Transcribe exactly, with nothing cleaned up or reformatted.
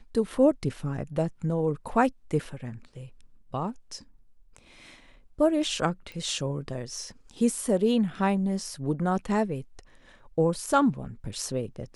to forty-five that know quite differently. But Boris shrugged his shoulders. His Serene Highness would not have it, or someone persuaded